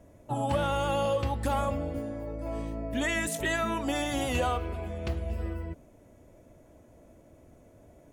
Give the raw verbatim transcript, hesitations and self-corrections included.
Welcome, please fill me up.